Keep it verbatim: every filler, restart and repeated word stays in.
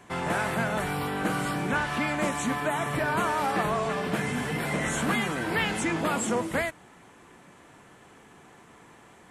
Uh-huh. Knocking at your back door. Sweet Nancy was so fancy.